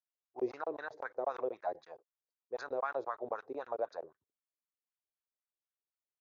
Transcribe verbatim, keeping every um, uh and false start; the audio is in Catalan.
Originalment es tractava d'un habitatge, més endavant es va convertir en magatzem.